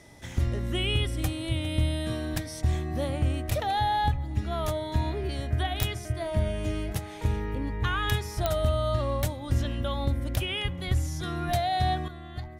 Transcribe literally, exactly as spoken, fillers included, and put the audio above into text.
These years, they come and go, here they stay in our souls. And don't forget this revelation.